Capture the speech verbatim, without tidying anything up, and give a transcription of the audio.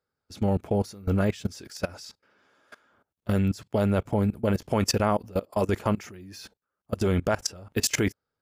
is more important than the nation's success. And when they're point when it's pointed out that other countries are doing better, it's treated